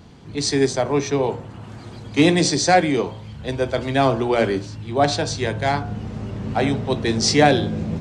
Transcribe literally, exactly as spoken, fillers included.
ese desarrollo que es necesario en determinados lugares. Y vaya si acá hay un potencial